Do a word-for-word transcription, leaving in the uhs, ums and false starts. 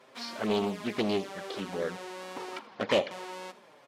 I mean, you can use your keyboard. Okay.